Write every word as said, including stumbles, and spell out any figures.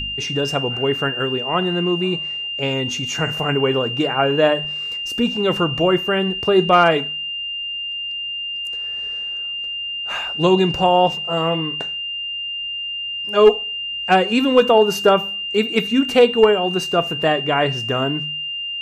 She does have a boyfriend early on in the movie, and she's trying to find a way to like get out of that. Speaking of her boyfriend, played by Logan Paul, um, nope. Uh, even with all the stuff, if if you take away all the stuff that that guy has done,